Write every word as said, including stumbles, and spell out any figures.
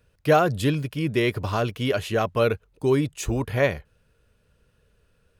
کیا جلد کی دیکھ بھال کی اشیاء پر کوئی چھوٹ ہے؟